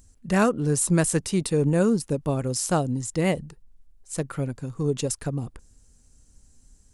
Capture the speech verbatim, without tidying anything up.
"Doubtless Mesatito knows that Bardo's son is dead," said Kronika, who had just come up.